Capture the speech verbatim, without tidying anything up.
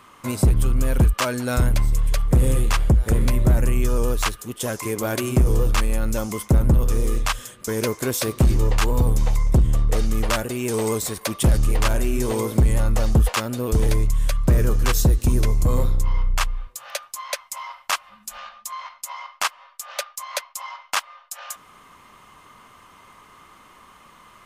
Mis hechos me respaldan. Ey, en mi barrio se escucha que varios me andan buscando, ey, pero creo se equivocó. En mi barrio se escucha que varios me andan buscando, ey, pero creo se equivocó.